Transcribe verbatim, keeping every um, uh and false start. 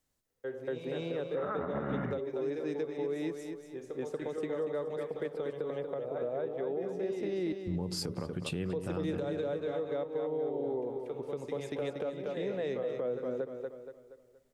até pegar um jeito da coisa e depois ver se eu consigo jogar algumas competições pela minha faculdade ou ver se monta o seu próprio time. Possibilidade de jogar por, se eu não conseguir entrar no time, né?